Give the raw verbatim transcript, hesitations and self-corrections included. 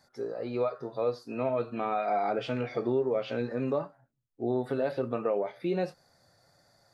اي وقت وخلاص، نقعد مع علشان الحضور وعشان الامضاء، وفي الاخر بنروح. في ناس